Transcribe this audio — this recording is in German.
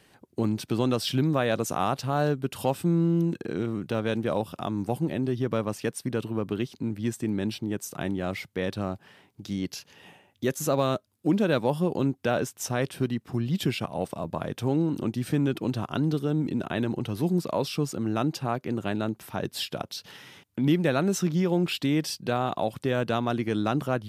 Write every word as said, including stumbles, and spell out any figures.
Und besonders schlimm war ja das Ahrtal betroffen. Da werden wir auch am Wochenende hier bei Was Jetzt wieder darüber berichten, wie es den Menschen jetzt ein Jahr später geht. Jetzt ist aber unter der Woche und da ist Zeit für die politische Aufarbeitung. Und die findet unter anderem in einem Untersuchungsausschuss im Landtag in Rheinland-Pfalz statt. Neben der Landesregierung steht da auch der damalige Landrat